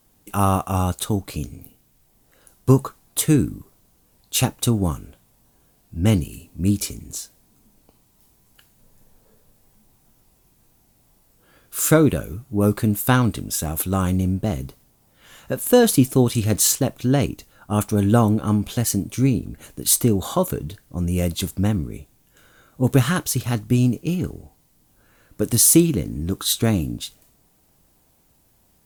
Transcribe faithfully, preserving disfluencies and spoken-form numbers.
R R Tolkien. Book two, Chapter one, Many Meetings. Frodo woke and found himself lying in bed. At first he thought he had slept late after a long unpleasant dream that still hovered on the edge of memory. Or perhaps he had been ill. But the ceiling looked strange.